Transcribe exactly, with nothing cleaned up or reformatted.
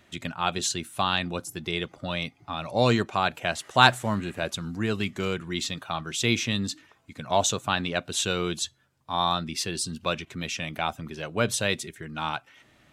You can obviously find What's the Data Point on all your podcast platforms. We've had some really good recent conversations. You can also find the episodes on the Citizens Budget Commission and Gotham Gazette websites if you're not